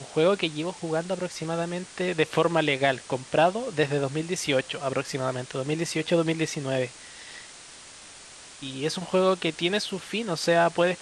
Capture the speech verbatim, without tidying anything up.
juego que llevo jugando aproximadamente de forma legal, comprado desde dos mil dieciocho aproximadamente, dos mil dieciocho a dos mil diecinueve. Y es un juego que tiene su fin, o sea, puedes